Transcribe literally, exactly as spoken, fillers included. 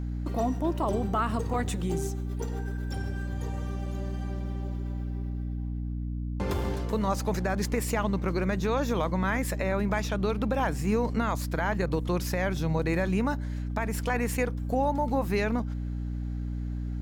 com.au barra português. O nosso convidado especial no programa de hoje, logo mais, é o embaixador do Brasil na Austrália, doutor Sérgio Moreira Lima, para esclarecer como o governo